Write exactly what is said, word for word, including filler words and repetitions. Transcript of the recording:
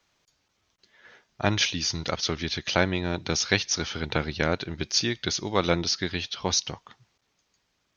Anschließend absolvierte Kleiminger das Rechtsreferendariat im Bezirk des Oberlandesgericht Rostock.